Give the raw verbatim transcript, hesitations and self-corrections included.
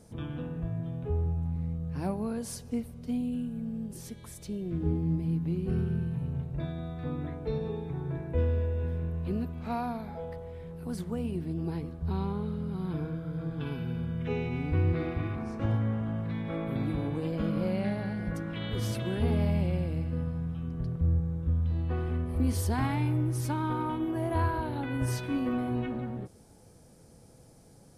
I was fifteen, sixteen maybe, in the park I was waving my arms, and you were wet with sweat, and you sang the song that I've been screaming